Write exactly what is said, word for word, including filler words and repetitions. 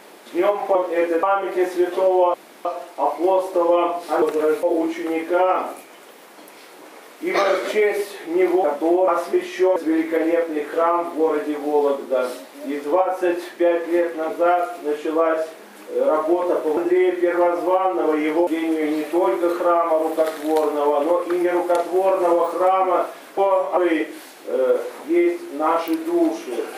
Днем этой памяти святого апостола ученика, ибо в честь него освящен великолепный храм в городе Вологда. И двадцать пять лет назад началась работа по Андрея Первозванного, его рождению не только храма рукотворного, но и нерукотворного храма, который э, есть наши души.